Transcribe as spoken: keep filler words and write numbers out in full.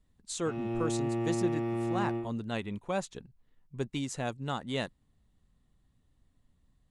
Certain persons visited the flat on the night in question, but these have not yet